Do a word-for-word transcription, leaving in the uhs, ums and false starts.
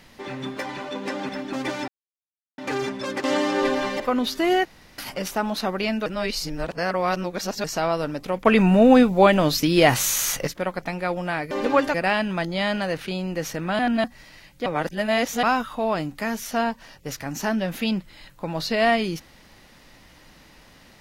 Con usted estamos abriendo el sábado en Metrópoli. Muy buenos días. Espero que tenga una de vuelta gran mañana de fin de semana. Llevarle en trabajo, en casa, descansando, en fin, como sea. Y